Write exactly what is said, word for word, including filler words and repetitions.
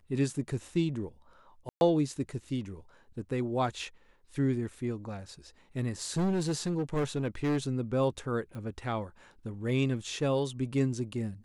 It is the cathedral, always the cathedral, that they watch through their field glasses. And as soon as a single person appears in the bell turret of a tower, the rain of shells begins again.